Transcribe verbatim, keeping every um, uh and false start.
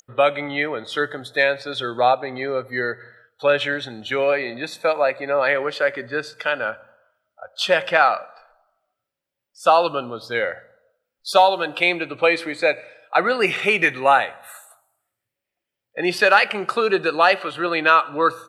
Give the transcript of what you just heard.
bugging you and circumstances are robbing you of your pleasures and joy, and you just felt like, you know, I wish I could just kind of uh, check out. Solomon was there. Solomon came to the place where he said, I really hated life. And he said, I concluded that life was really not worth